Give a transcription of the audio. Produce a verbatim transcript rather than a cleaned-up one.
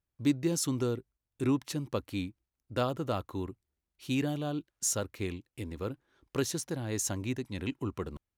ബിദ്യാസുന്ദർ, രൂപ്ചന്ദ് പക്കി, ദാദ താക്കൂർ, ഹീരാലാൽ സർഖേൽ എന്നിവർ പ്രശസ്തരായ സംഗീതജ്ഞരിൽ ഉൾപ്പെടുന്നു.